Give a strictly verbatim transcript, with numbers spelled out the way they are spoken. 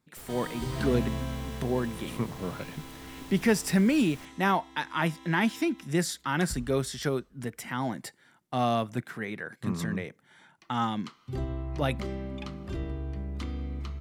for a good board game. Right. Because to me, now, I, I and I think this honestly goes to show the talent of the creator, Concerned mm-hmm. Ape. Um, like,